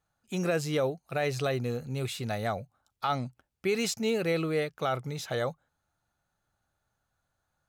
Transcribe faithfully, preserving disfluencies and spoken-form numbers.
इंराजियाव रायज्लायनो नेवसिनायाव आं पेरिसनि रेलवे क्लार्कनि सायाव